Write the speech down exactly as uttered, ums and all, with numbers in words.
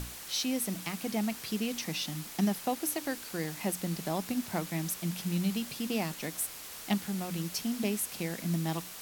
She is an academic pediatrician, and the focus of her career has been developing programs in community pediatrics and promoting team-based care in the medical